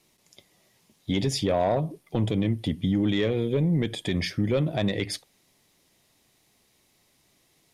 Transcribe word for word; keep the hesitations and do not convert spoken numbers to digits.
Jedes Jahr unternimmt die Biolehrerin mit den Schülern eine Exkursion